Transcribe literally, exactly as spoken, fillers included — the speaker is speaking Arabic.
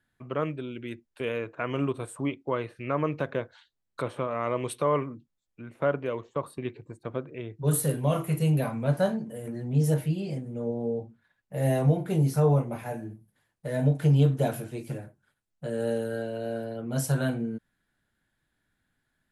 البراند اللي بيتعمل له تسويق كويس، انما انت ك... كش... على مستوى الفردي او الشخصي ليك هتستفاد ايه؟ بص، الماركتينج عامة الميزة فيه إنه آه، ممكن يصور محل، آه، ممكن يبدع في فكرة، آه، مثلا